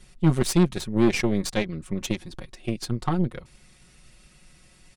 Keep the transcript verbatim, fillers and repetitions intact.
You've received a reassuring statement from Chief Inspector Heat some time ago.